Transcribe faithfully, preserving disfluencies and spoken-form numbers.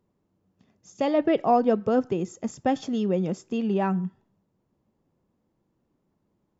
celebrate all your birthdays especially when you're still young